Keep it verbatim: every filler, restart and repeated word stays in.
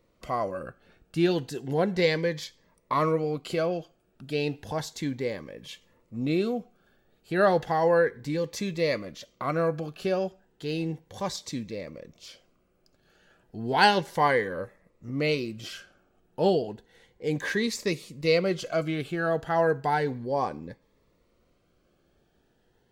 power. Deal one damage, honorable kill, gain plus two damage. New, hero power, deal two damage, honorable kill, gain plus two damage. Wildfire, mage, old, increase the damage of your hero power by one.